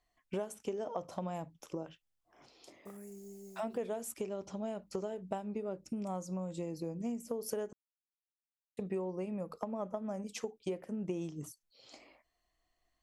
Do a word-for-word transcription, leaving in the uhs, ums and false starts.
Rastgele atama yaptılar. Ay. Kanka rastgele atama yaptılar. Ben bir baktım Nazmi Hoca yazıyor. Neyse o sırada bir olayım yok. Ama adamla hani çok yakın değiliz.